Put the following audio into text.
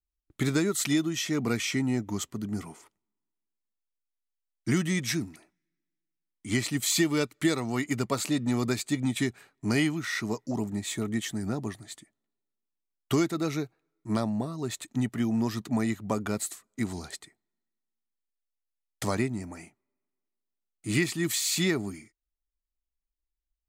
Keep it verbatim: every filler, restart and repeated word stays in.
передает следующее обращение Господа миров. «Люди и джинны, если все вы от первого и до последнего достигнете наивысшего уровня сердечной набожности, то это даже на малость не приумножит моих богатств и власти. Творения мои, если все вы